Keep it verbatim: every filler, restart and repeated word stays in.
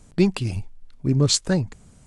Binky, we must think.